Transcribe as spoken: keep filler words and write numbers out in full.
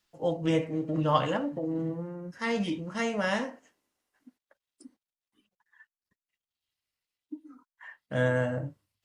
Ốc Việt cũng, cũng giỏi lắm, cũng hay gì cũng hay mà. Ờ,